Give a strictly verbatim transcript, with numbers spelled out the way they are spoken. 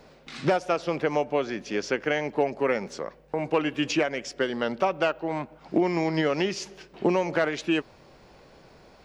De asta suntem opoziție, să creăm concurență. Un politician experimentat, de acum un unionist, un om care știe